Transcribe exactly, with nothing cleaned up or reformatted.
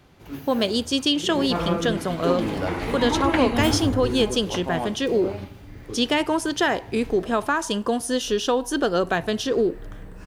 或每一基金受益凭证总额不得超过该信托业净值百分之五，及该公司债与股票发行公司实收资本额百分之五。